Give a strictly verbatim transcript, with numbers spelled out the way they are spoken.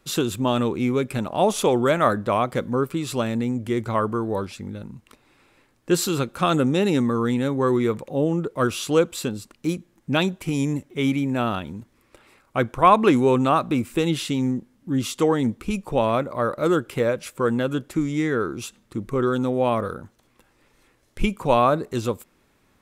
This is Mono Iwa, can also rent our dock at Murphy's Landing, Gig Harbor, Washington. This is a condominium marina where we have owned our slip since nineteen eighty-nine. I probably will not be finishing restoring Pequod, our other catch, for another two years to put her in the water. Pequod is a